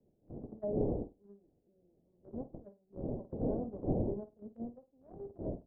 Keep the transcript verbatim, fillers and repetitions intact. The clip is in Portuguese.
E aí,